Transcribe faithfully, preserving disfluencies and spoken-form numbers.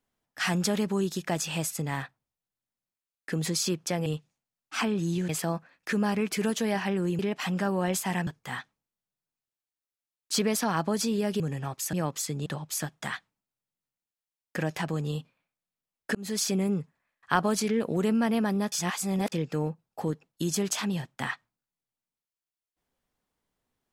간절해 보이기까지 했으나 금수 씨 입장이 할 이유에서 그 말을 들어줘야 할 의미를 반가워할 사람이었다. 집에서 아버지 이야기문은 없으니 없으니도 없었다. 그렇다 보니 금수 씨는 아버지를 오랜만에 만나자 하는 일도 곧 잊을 참이었다.